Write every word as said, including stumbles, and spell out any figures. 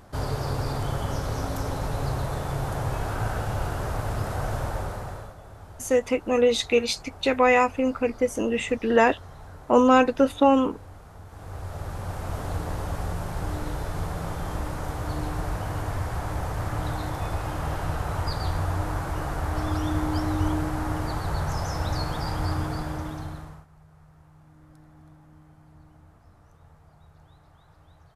Teknoloji geliştikçe bayağı film kalitesini düşürdüler. Onlarda da son